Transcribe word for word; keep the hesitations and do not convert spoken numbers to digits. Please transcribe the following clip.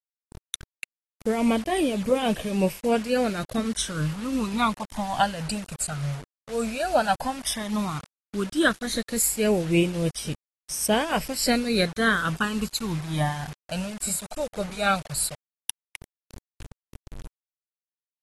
Ramadan ye bra kremofo de won akomtre no mu nyankopon aladin kitano owie won akomtre no a wodi afahye kase wo we no achi saa afahye no ye da aban de chi obia eno nti sukoko bia nkoso